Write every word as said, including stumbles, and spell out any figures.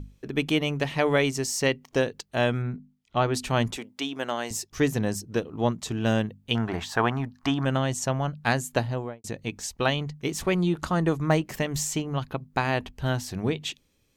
At the beginning, the Hellraisers said that um, I was trying to demonize prisoners that want to learn English. So when you demonize someone, as the Hellraiser explained, it's when you kind of make them seem like a bad person, which